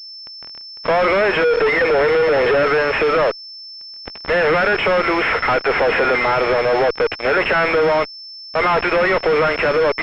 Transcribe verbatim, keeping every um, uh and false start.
کارگاه جاده‌ای مهم منجر به انسداد. محور چالوس، خط فاصله مرزان آباد تا تونل کندوان و محدوده‌های قزنکده و